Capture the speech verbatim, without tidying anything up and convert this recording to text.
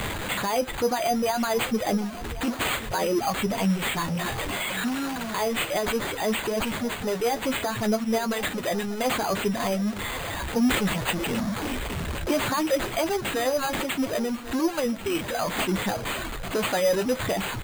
Reicht, wobei er mehrmals mit einem Gipsbeil auf ihn eingeschlagen hat. Als er sich, als der sich nicht mehr wehrte, stach er noch mehrmals mit einem Messer auf ihn ein, um sicher zu gehen. Ihr fragt euch eventuell, was es mit einem Blumenbeet auf sich hat. Das war ja der Betreff.